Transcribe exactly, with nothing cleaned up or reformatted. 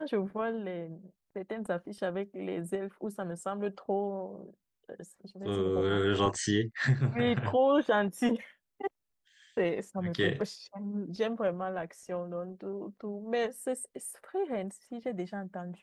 je vois les, certaines affiches avec les elfes où ça me semble trop, euh, je vais dire comment, Euh, gentil. oui, trop gentil. C'est- Ça me fait, Ok. j'aime j'aime vraiment l'action, donc tout, tout. Mais c'est c'est vrai, hein, si j'ai déjà entendu